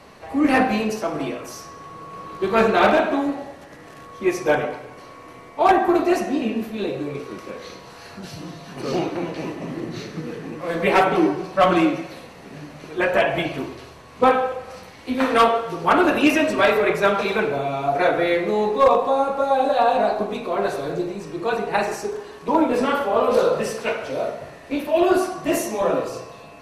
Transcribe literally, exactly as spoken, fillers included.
could have been somebody else, because in the other two he has done it. Or it could have just been he didn't feel like doing it with church. So, we have to probably let that be too. But even now, one of the reasons why, for example, even could be called as Swaranjati is because it has, a, though it does not follow the, this structure, it follows this more or less.